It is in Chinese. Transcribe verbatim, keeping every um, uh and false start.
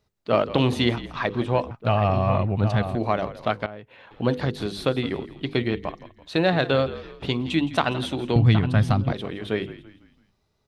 的东西还不错，呃，我们才孵化了大概，我们开始设立有一个月吧，现在它的平均战数都会有在三百左右，所以